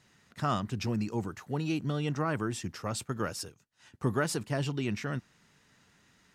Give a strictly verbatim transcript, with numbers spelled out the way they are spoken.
Come to join the over twenty-eight million drivers who trust Progressive. Progressive Casualty Insurance.